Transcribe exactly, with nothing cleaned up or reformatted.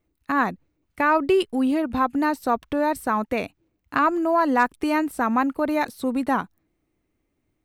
ᱟᱨ ᱠᱟᱹᱣᱰᱤ ᱩᱭᱦᱟᱹᱨ ᱵᱷᱟᱵᱽᱱᱟ ᱥᱚᱯᱷᱴᱣᱭᱟᱨ ᱥᱟᱣᱛᱮ, ᱟᱢ ᱱᱚᱣᱟ ᱞᱟᱹᱠᱛᱤᱭᱟᱱ ᱥᱟᱢᱟᱱ ᱠᱚ ᱨᱮᱭᱟᱜ ᱥᱩᱵᱤᱫᱷ